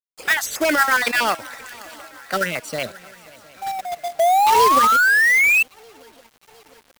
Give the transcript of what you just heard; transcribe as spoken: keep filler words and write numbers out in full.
Best swimmer I know. Go ahead, say it. Anyway.